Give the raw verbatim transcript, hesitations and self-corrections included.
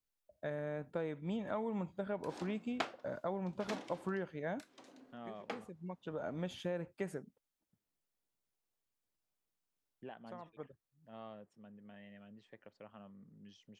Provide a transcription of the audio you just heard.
آه طيب، مين اول منتخب افريقي آه اول منتخب افريقي ها اه كسب ماتش بقى، مش شارك، كسب. لا ما عنديش صعب فكره. ده. اه ما عندي- ما- يعني ما عنديش فكره بصراحه، انا مش مش